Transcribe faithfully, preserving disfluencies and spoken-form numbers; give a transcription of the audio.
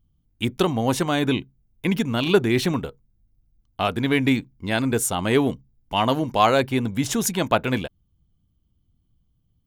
ഇത്ര മോശമായതിൽ എനിക്ക് നല്ല ദേഷ്യമുണ്ട്. അതിനുവേണ്ടി ഞാൻ എന്റെ സമയവും പണവും പാഴാക്കിയെന്ന് വിശ്വസിക്കാൻ പറ്റണില്ല.